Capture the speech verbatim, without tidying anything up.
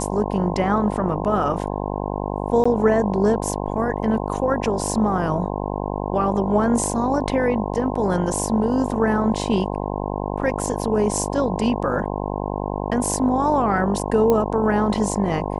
looking down from above. Full red lips part in a cordial smile, while the one solitary dimple in the smooth round cheek pricks its way still deeper, and small arms go up around his neck,